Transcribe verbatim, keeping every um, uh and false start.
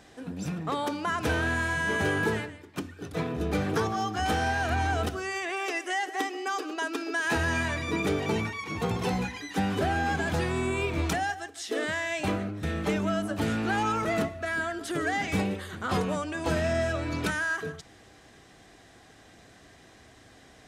on my mind. I woke up with heaven on my mind. But I dreamed of a train. It was a glory-bound terrain. I wonder where